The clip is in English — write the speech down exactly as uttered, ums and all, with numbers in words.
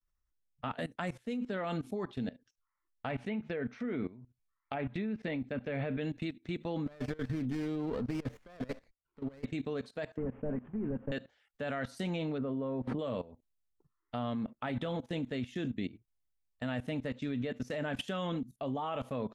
I, I think they're unfortunate. I think they're true. I do think that there have been pe- people measured who do the aesthetic the way people expect the aesthetic to be, that that, that are singing with a low flow. Um, I don't think they should be. And I think that you would get this. And I've shown a lot of folks